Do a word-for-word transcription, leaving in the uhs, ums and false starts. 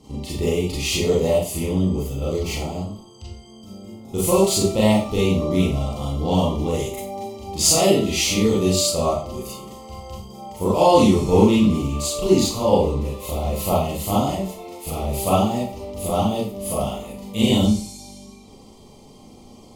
And today to share that feeling with another child? The folks at Back Bay Marina on Long Lake decided to share this thought with you. For all your boating needs, please call them at five five five, five five five five and